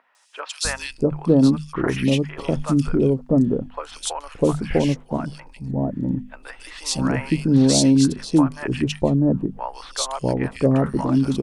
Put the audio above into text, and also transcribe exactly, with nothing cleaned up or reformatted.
Just then, Just there was then there was another crashing peal of thunder, close upon a flash of lightning, and the hissing rain seemed as if by magic, while the sky began to